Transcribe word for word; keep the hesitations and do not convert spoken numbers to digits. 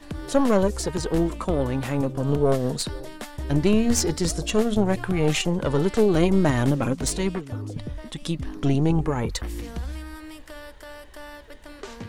Some relics of his old calling hang upon the walls, and these it is the chosen recreation of a little lame man about the stable yard to keep gleaming bright.